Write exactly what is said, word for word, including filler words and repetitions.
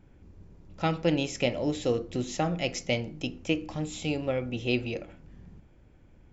companies can also to some extent dictate consumer behaviour